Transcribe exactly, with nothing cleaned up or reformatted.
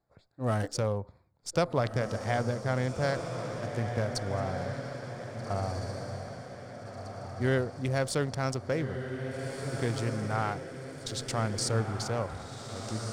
Right. So stuff like that to have that kind of impact, I think that's why um, you're you have certain kinds of favor because you're not just trying to serve yourself. Like you,